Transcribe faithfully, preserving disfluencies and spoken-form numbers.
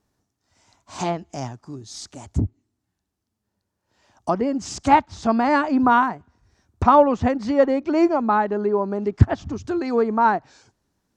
Han er Guds skat. Og det er en skat, som er i mig. Paulus han siger, at det ikke længere mig, der lever, men det er Kristus, der lever i mig.